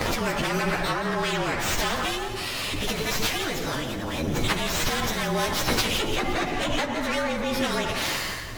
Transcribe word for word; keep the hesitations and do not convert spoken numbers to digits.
to work remember on the way to work stopping because this tree was blowing in the wind and I stopped and I watched the tree and the realization was like